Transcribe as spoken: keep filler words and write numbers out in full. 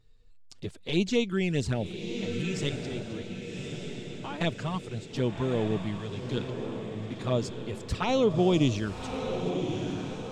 If A J Green is healthy, and he's A J Green, I have confidence Joe Burrow will be really good. Because if Tyler Boyd is your